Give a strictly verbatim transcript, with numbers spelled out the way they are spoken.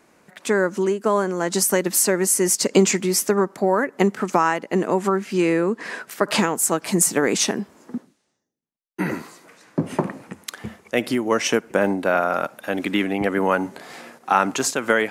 Director of Legal and Legislative Services to introduce the report and provide an overview for Council consideration. Thank you, Worship, and uh, and good evening, everyone. Um, just a very